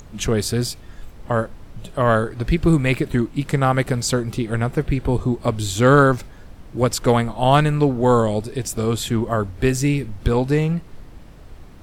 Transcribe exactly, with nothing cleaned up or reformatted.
choices are are the people who make it through economic uncertainty are not the people who observe what's going on in the world. It's those who are busy building